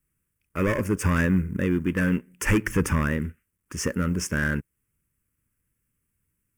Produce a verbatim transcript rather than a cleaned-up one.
a lot of the time, maybe we don't take the time to sit and understand